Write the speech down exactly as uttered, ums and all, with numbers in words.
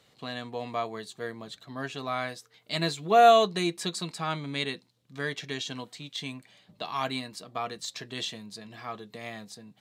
Planet Bomba, where it's very much commercialized. And as well, they took some time and made it very traditional, teaching the audience about its traditions and how to dance and